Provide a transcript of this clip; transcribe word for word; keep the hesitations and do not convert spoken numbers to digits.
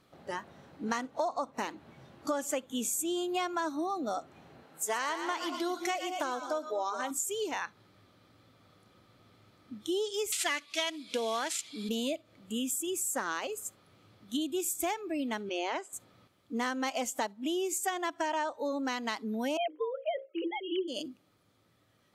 Man oopan, ko sa kisinya mahungo, zan maiduka itaw tawahan siya. Giisakan dos mit dieciséis, gi December na mes, na maestablisa na para uma na nuevo estinalihing.